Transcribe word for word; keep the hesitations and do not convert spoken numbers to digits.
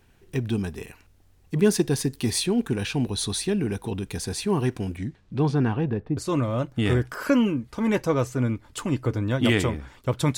hebdomadaire? Eh bien, c'est à cette question que la Chambre sociale de la Cour de cassation a répondu dans un arrêt daté. 쏘는 예. 그 큰 터미네이터가 쓰는 총이 있거든요. 엽총, 예. 엽총